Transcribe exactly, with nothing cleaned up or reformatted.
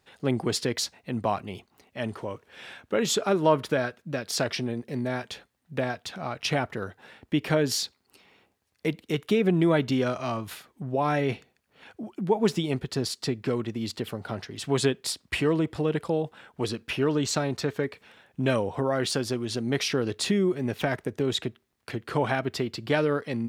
linguistics, and botany, end quote. But I, just, I loved that that section in, in that that uh, chapter because it it gave a new idea of why, what was the impetus to go to these different countries? Was it purely political? Was it purely scientific? No, Harari says it was a mixture of the two, and the fact that those could could cohabitate together and